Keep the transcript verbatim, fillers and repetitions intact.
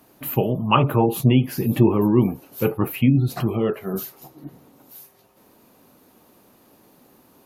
Michael sneaks into her room, but refuses to hurt her.